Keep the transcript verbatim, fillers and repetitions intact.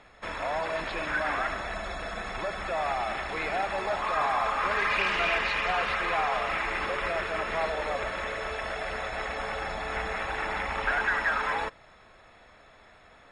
All engine running. Liftoff. We have a liftoff. thirty-two minutes past the hour. Liftoff on Apollo eleven.